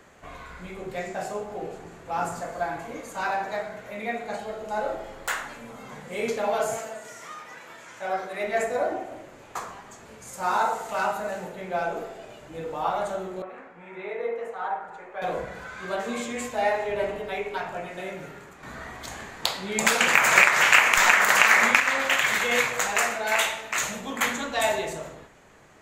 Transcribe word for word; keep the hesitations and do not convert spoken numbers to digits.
మీకు గంట సోపు క్లాస్ చెప్పడానికి సార్ ఎంత ఎన్ని గంటలు కష్టపడుతున్నారు? Eight hours. కాబట్టి మీరు ఏం చేస్తారు? సార్ క్లాస్ అనేది ముఖ్యం కాదు, మీరు బాగా చదువుకొని మీరు ఏదైతే సార్ ఇప్పుడు చెప్పారో ఇవన్నీ షీట్స్ తయారు చేయడానికి నైట్ నాకు పన్నెండు అయింది. నరేంద్ర ముగ్గురు కూర్చొని తయారు చేశాం.